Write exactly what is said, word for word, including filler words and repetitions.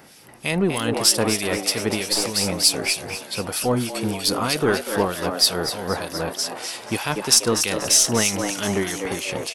And we wanted to study the activity of sling insertion. So before you can use either floor lifts or overhead lifts, you have to still get a sling under your patient.